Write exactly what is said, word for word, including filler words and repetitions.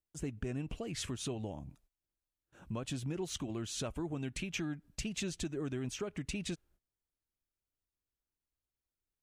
they've been in place for so long. Much as middle schoolers suffer when their teacher teaches to the, or their instructor teaches